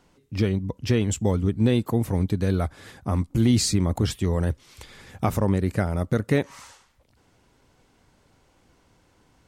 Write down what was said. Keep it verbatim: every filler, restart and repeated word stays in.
James Baldwin nei confronti della amplissima questione afroamericana, perché